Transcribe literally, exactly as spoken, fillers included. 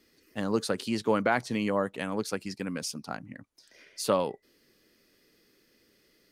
and it looks like he's going back to New York, and it looks like he's going to miss some time here. So